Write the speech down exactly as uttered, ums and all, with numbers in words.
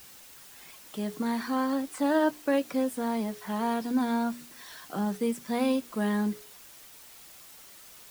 Give my heart a break, 'cause I have had enough of these playground